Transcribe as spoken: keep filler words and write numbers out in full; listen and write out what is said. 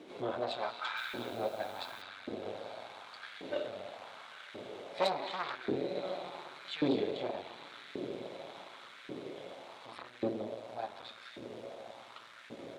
まあ話は長くなりました。せんきゅうひゃくきゅうじゅうきゅうねんの前の年です。